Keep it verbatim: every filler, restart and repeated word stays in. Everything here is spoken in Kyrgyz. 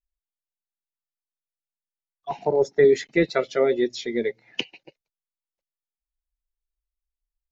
Ал курулуштагы ишке чарчабай жетиши керек.